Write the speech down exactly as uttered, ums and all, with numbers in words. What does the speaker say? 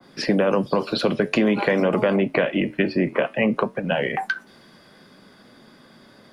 Designaron profesor de química inorgánica y física en Copenhague.